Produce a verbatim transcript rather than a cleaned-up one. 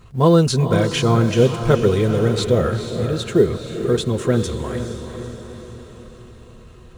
Mullins and Bagshaw and Judge Pepperly and the rest are, it is true, personal friends of mine.